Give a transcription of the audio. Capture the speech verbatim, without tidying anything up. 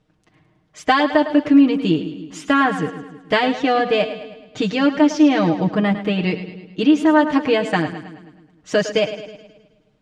スタートアップコミュニティスターズ代表で起業家支援を行っている入澤拓也さん、そして